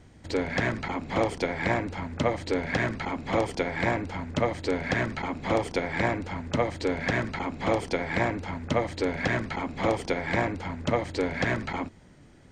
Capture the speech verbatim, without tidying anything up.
the hand pump, puff the hand pump, puff the hand pump, puff the hand pump, puff the hand pump, puff the hand pump, puff the hand pump, puff the hand pump, puff the hand pump, puff the hand pump, puff the hand pump.